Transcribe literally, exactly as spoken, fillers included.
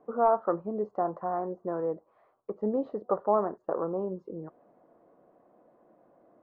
Gupta from Hindustan Times noted, "It's Amisha's performance that remains in your